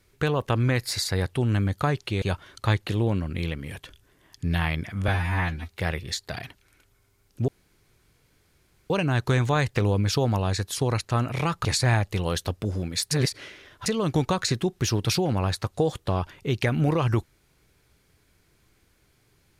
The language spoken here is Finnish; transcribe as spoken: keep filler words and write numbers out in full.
pelota metsissä ja tunnemme kaikki ja kaikki luonnon ilmiöt, näin vähän kärjistäen. Vuoden aikojen vaihtelua me suomalaiset suorastaan rak- ja säätiloista puhumista. Silloin kun kaksi tuppisuuta suomalaista kohtaa eikä murahdu